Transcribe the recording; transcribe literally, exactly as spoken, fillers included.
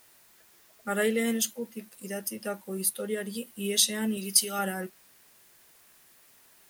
Garaileen eskutik idatzitako historiari ihesean iritsi gara Alpera.